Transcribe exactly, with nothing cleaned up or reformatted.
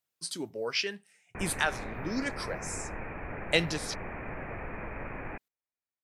to abortion is as ludicrous and dis-